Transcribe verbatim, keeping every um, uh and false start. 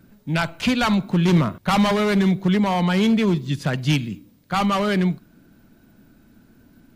na kila mkulima. Kama wewe ni mkulima wa mahindi, ujisajili. Kama wewe ni